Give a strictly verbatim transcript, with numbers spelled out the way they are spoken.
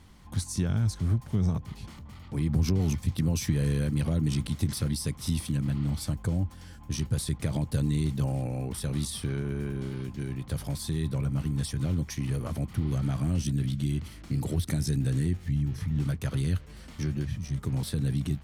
Coustillard, est-ce que vous vous présentez? Oui, bonjour. Effectivement, je suis amiral, mais j'ai quitté le service actif il y a maintenant cinq ans. J'ai passé quarante années dans, au service euh, de l'État français, dans la Marine nationale. Donc, je suis avant tout un marin. J'ai navigué une grosse quinzaine d'années. Puis, au fil de ma carrière, je, j'ai commencé à naviguer